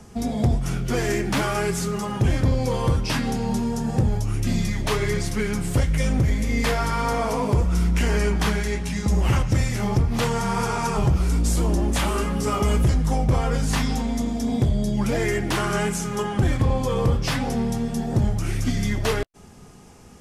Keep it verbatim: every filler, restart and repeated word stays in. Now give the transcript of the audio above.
Late nights in the middle of June. He always been faking me out. Can't make you happier now. Sometimes all I think about is you. Late nights in the middle of June.